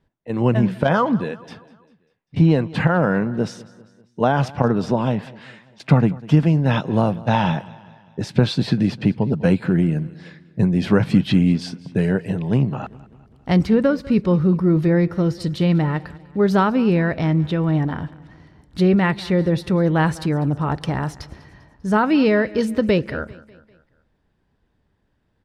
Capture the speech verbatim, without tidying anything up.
And when he found it, he in turn, this last part of his life, started giving that love back, especially to these people in the bakery and, and these refugees there in Lima. And two of those people who grew very close to J MAC were Xavier and Joanna. J MAC shared their story last year on the podcast. Xavier is the baker.